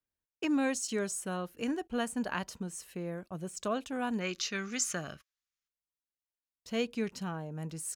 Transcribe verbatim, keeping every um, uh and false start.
Immerse yourself in the pleasant atmosphere of the Stoltera Nature Reserve. Take your time and discover